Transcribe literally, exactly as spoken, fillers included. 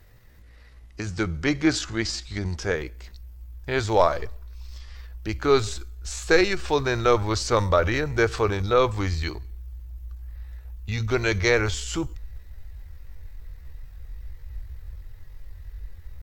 is the biggest risk you can take. Here's why. Because say you fall in love with somebody and they fall in love with you. You're gonna get a super